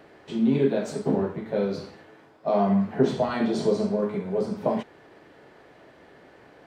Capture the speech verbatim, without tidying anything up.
She needed that support because um, her spine just wasn't working, it wasn't functioning.